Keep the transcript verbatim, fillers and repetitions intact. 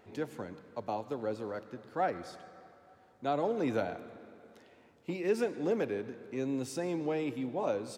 different about the resurrected Christ. Not only that, he isn't limited in the same way he was